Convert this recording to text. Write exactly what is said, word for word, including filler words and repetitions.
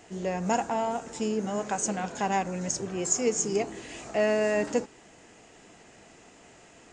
المرأة في مواقع صنع القرار والمسؤولية السياسية